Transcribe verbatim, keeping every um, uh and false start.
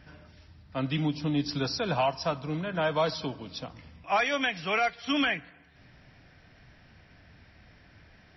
Անդիմությունից լսել հարցադրումներ նաև այս ուղղությամբ։ Այո, մենք զորակցում ենք